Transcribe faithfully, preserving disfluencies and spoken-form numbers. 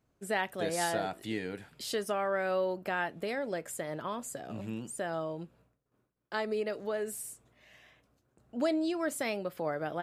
exactly. this uh, uh, feud. Cesaro got their licks in also. Mm-hmm. So, I mean, it was... When you were saying before about, like,